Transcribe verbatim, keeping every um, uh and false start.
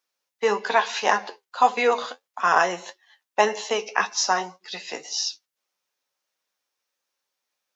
Bywgraffiad cofiwch aedd Benthyg Atsain Griffiths.